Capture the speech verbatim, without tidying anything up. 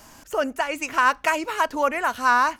สนใจสิคะไกด์พาทัวร์ด้วยเหรอคะ